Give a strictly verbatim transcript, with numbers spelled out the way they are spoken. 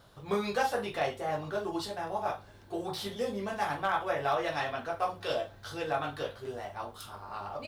มึงก็สนิทไก่แจมึงก็รู้ใช่ไหมว่าแบบกูคิดเรื่องนี้มานานมากเว้ยแล้วยังไงมันก็ต้องเกิดขึ้นแล้วมันเกิดขึ้นแล้วครับ